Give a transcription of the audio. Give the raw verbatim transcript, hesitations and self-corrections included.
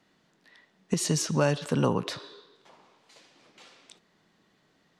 This is the word of the Lord.